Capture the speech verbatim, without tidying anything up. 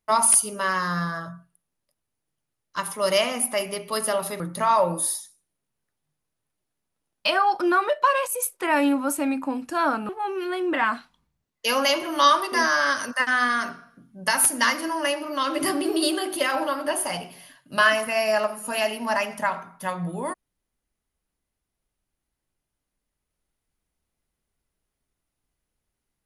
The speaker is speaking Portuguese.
próxima à floresta e depois ela foi por Trolls? Eu não me parece estranho você me contando. Não vou me lembrar. Eu lembro o nome da, da, da cidade, eu não lembro o nome da menina, que é o nome da série. Mas é, ela foi ali morar em Trau, Traubur.